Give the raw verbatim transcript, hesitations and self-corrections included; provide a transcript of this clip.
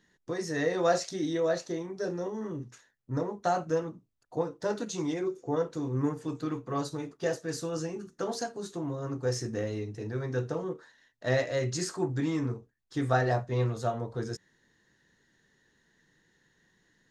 Pois é, eu acho que e eu acho que ainda não não tá dando co- tanto dinheiro quanto num futuro próximo aí, porque as pessoas ainda estão se acostumando com essa ideia, entendeu? Ainda estão é, é, descobrindo que vale a pena usar uma coisa